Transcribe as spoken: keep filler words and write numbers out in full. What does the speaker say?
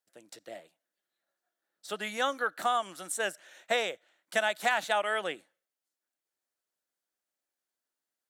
thing today. So the younger comes and says, hey, can I cash out early?